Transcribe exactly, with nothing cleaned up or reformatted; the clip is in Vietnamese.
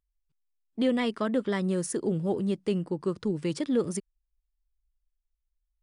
Điều này có được là nhờ sự ủng hộ nhiệt tình của cược thủ về chất lượng dịch